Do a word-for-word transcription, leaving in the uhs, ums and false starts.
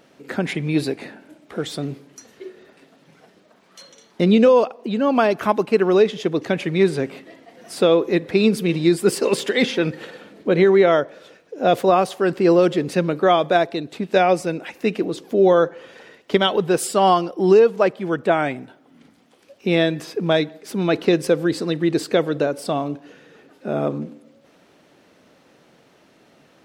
country music person. And you know, you know my complicated relationship with country music, so it pains me to use this illustration, but here we are. Uh, philosopher and theologian Tim McGraw, back in two thousand, I think it was four, came out with this song, "Live Like You Were Dying." And my some of my kids have recently rediscovered that song. Um,